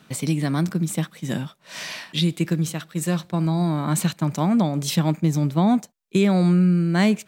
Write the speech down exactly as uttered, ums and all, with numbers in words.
C'est l'examen de commissaire-priseur. J'ai été commissaire-priseur pendant un certain temps dans différentes maisons de vente et on m'a